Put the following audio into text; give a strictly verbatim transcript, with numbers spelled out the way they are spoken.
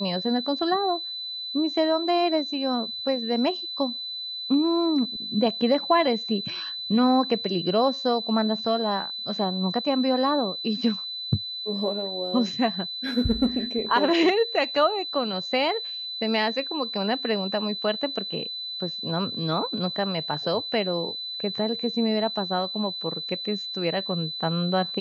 Unidos en el consulado. Y me dice, ¿de dónde eres? Y yo, pues de México. "Mm, de aquí de Juárez, sí. No, qué peligroso, ¿cómo andas sola? O sea, nunca te han violado. Y yo, Oh, o wow. sea, Qué a fuerte. ver, te acabo de conocer. Se me hace como que una pregunta muy fuerte porque, pues, no, no, nunca me pasó, pero ¿qué tal que si me hubiera pasado como por qué te estuviera contando a ti?